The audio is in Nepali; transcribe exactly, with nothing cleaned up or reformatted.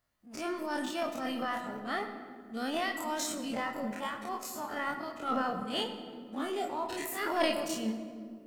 मध्यमवर्गीय परिवारहरूमा नयाँ कर सुविधाको व्यापक सकारात्मक प्रभाव हुने मैले अपेक्षा गरेको थिइनँ।